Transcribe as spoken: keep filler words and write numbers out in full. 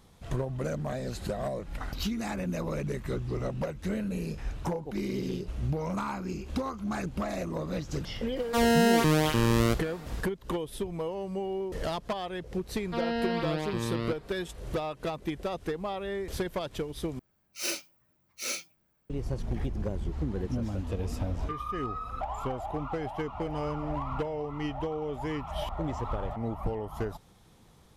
Problema este alta. Cine are nevoie de căldură? Bătrânii, copiii, bolnavii, tocmai pe aia lovește. Că cât consumă omul apare puțin, dar când ajungi să plătești la cantitate mare, se face o sumă. S-a scumpit gazul, cum vedeți asta? Nu mă interesează. Știu, se scumpește până în două mii douăzeci. Cum mi se pare? Nu folosesc.